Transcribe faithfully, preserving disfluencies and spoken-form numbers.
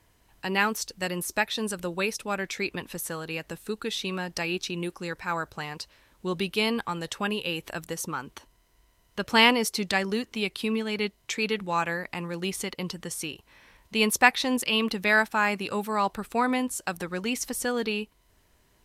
announced that inspections of the wastewater treatment facility at the Fukushima Daiichi nuclear power plant will begin on the twenty-eighth of this month. The plan is to dilute the accumulated treated water and release it into the sea. The inspections aim to verify the overall performance of the release facility